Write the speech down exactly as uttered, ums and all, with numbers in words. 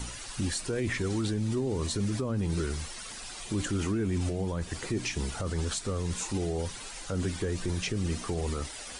Eustacia was indoors in the dining room, which was really more like a kitchen, having a stone floor and a gaping chimney corner.